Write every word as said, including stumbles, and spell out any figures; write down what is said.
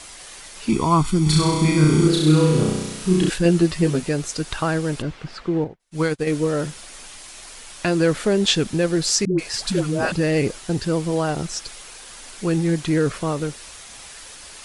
He often told me that it was William who defended him against a tyrant at the school where they were, and their friendship never ceased from that day until the last, when your dear father